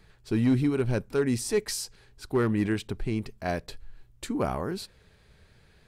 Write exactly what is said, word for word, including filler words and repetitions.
So you, he would have had thirty-six square meters to paint at two hours.